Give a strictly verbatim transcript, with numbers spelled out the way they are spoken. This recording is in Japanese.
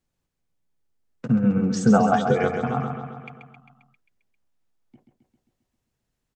うーん、素直な人選ぶかな。